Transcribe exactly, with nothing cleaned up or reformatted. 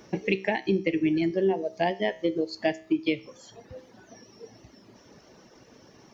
África interviniendo en la batalla de los Castillejos.